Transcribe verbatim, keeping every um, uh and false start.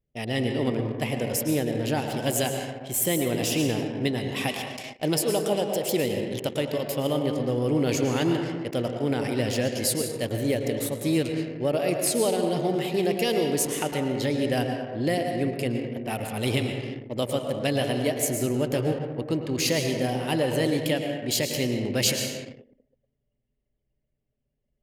إعلان الأمم المتحدة رسميا النجاح في غزة في الثاني والعشرين من الحرب. المسؤولة قالت في بيان: التقيت أطفالا يتضورون جوعا يتلقون علاجات لسوء التغذية الخطير، ورأيت صورا لهم حين كانوا بصحة جيدة لا يمكن التعرف عليهم. أضافت: بلغ اليأس ذروته وكنت شاهدة على ذلك بشكل مباشر.